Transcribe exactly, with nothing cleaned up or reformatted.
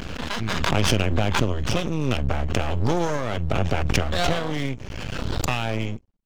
I said I backed Hillary Clinton, I backed Al Gore, I, I backed John yeah. Kerry. I